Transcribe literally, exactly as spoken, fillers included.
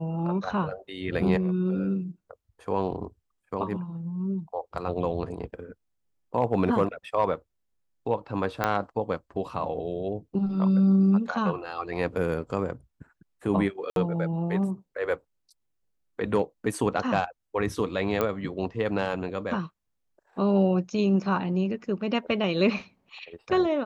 อ๋ออากาศค่ะกำลังดีอะไรอืเงี้ยครับเออมแบบช่วงช่วงอ๋ที่อหมอกกำลังลงอะไรเงี้ยเออเพราะว่าผมเป็นคนแบบค่ะชอบแบบพวกธรรมชาติพวกแบบภูเขาอืชอบแบบมอากาศค่ะหนาวๆอะไรเงี้ยเออก็แบบคืออ๋อวิวเออไปแบบไปไปแบบไปโดดไปสูดอากาศค่ะบริสุทธิ์อะไรเงี้ยแบบอยู่กรุงเทพนานมันก็แบบค่ะโอ้จริงค่ะอันนี้ก็คือไม่ได้ไปไหนเลย ใช่ ก็ใช่เลย